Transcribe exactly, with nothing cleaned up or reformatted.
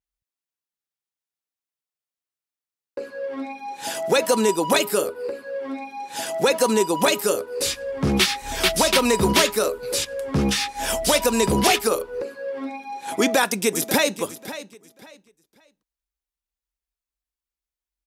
Wake up, nigga, wake up. Wake up, nigga, wake up. Wake up, nigga, wake up. Wake up, nigga, wake up. We about to get this paper.